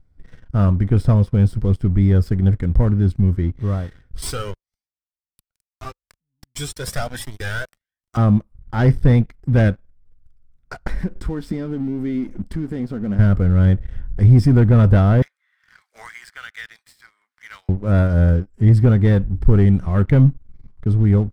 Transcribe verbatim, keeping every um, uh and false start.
um, because Thomas Wayne is supposed to be a significant part of this movie. Right. So, uh, just establishing that, um, I think that towards the end of the movie, two things are going to happen, right? He's either going to die, or he's going to get into, you know, uh, he's going to get put in Arkham, because we